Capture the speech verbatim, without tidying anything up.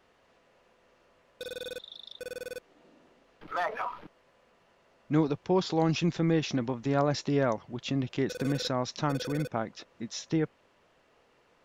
Magnum. Note the post-launch information above the L S D L, which indicates the missile's time to impact. Its steer